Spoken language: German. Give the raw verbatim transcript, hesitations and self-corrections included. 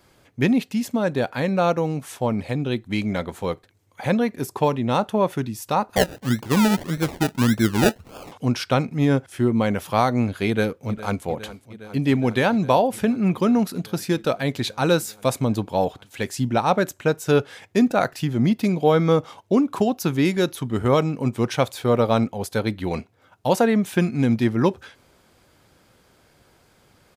bin ich diesmal der Einladung von Hendrik Wegener gefolgt. Hendrik ist Koordinator für die Start-up- und Gründungsinvestment Develop und stand mir für meine Fragen Rede und Antwort. In dem modernen Bau finden Gründungsinteressierte eigentlich alles, was man so braucht. Flexible Arbeitsplätze, interaktive Meetingräume und kurze Wege zu Behörden und Wirtschaftsförderern aus der Region. Außerdem finden im Develop